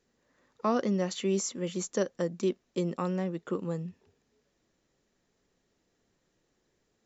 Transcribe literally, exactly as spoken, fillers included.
all industries registered A dip in online recruitment